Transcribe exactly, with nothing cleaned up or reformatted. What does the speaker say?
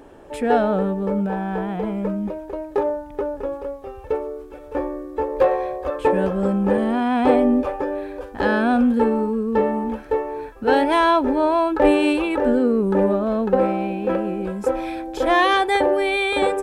troubled mind. Troubled mind, I'm blue, but I won't be blue always. Child that wins